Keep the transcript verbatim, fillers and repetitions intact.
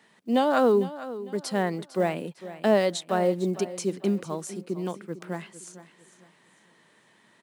No, no, returned Bray, urged by a vindictive impulse he could not repress.